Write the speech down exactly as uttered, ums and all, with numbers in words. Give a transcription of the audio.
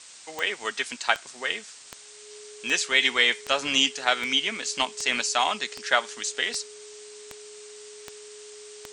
a wave or a different type of wave. And this radio wave doesn't need to have a medium, it's not the same as sound, it can travel through space.